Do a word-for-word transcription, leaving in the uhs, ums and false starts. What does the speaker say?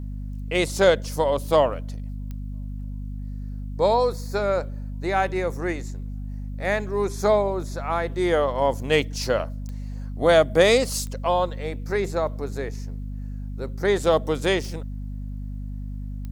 a search for authority. Both uh, the idea of reason and Rousseau's idea of nature were based on a presupposition. The presupposition